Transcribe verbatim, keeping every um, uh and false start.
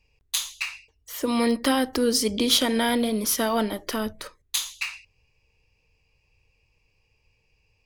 Thumuni tatu zidisha nane ni sawa na tatu.